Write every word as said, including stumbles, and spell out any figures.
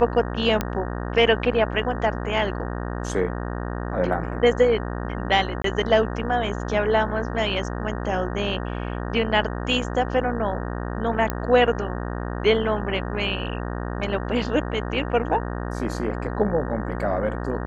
poco tiempo, pero quería preguntarte algo. Sí, adelante. Desde, dale, desde la última vez que hablamos me habías comentado de, de un artista, pero no, no me acuerdo del nombre. ¿Me, me lo puedes repetir, por favor? Sí, sí, es que es como complicado. A ver, tú,